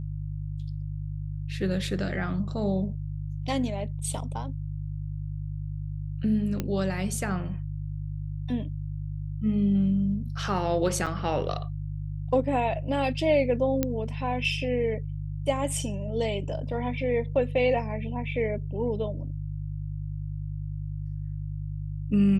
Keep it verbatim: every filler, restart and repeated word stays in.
是的，是的。然后，那你来想吧。嗯，我来想，嗯嗯，好，我想好了。，OK，那这个动物它是家禽类的，就是它是会飞的，还是它是哺乳动物呢？嗯。